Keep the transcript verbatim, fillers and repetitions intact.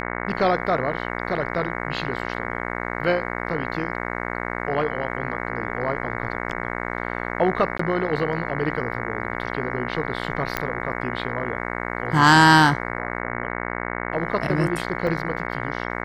Bir karakter var. Karakter bir şeyle suçlanıyor. Ve tabii ki olay onun hakkında değil. Olay avukat hakkında. Avukat da böyle o zamanın Amerika'da tabii oldu. Türkiye'de böyle bir şey yok da süperstar avukat diye bir şey var ya. Ha. Avukat da evet. Böyle işte karizmatik figür.